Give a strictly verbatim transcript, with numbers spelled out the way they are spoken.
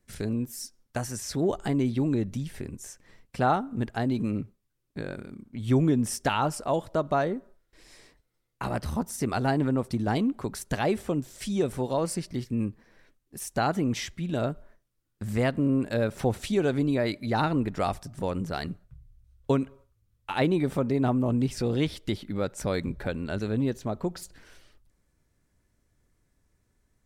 Defense, das ist so eine junge Defense. Klar, mit einigen äh, jungen Stars auch dabei. Aber trotzdem, alleine wenn du auf die Line guckst, drei von vier voraussichtlichen Starting-Spieler werden äh, vor vier oder weniger Jahren gedraftet worden sein. Und einige von denen haben noch nicht so richtig überzeugen können. Also wenn du jetzt mal guckst,